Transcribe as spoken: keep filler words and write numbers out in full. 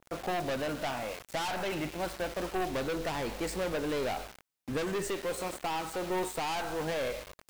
को बदलता है। चार भाई लिटमस पेपर को बदलता है, किस में बदलेगा? जल्दी से क्वेश्चन का आंसर दो। सार जो है